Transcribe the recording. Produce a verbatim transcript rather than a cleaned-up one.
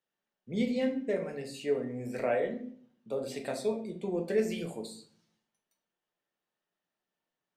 Miriam permaneció en Israel, donde se casó y tuvo tres hijos.